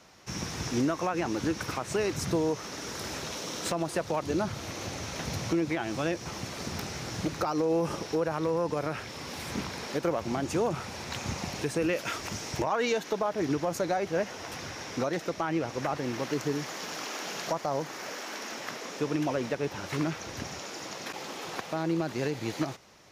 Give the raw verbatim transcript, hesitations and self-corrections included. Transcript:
हिँड्नको लागि हाम्रो चाहिँ खासै त्यस्तो समस्या पर्दैन किनकि हामी पनि उकालो ओह्रालो गरेर यत्रो भएको मान्छे हो त्यसैले घरि यस्तो बाटो हिँड्नुपर्छ गाइस है घरि यस्तो पानी भएको बाटो हिँड्नुपर्छ त्यसरी कता हो त्यो पनि मलाई एक्ज्याक्टली थाहा छैन पानीमा धेरै भिज्न